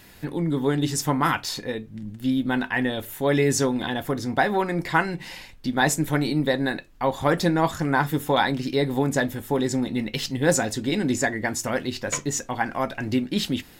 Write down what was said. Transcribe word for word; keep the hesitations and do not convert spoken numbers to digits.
Ein ungewöhnliches Format, wie man eine Vorlesung, einer Vorlesung beiwohnen kann. Die meisten von Ihnen werden auch heute noch nach wie vor eigentlich eher gewohnt sein, für Vorlesungen in den echten Hörsaal zu gehen. Und ich sage ganz deutlich, das ist auch ein Ort, an dem ich mich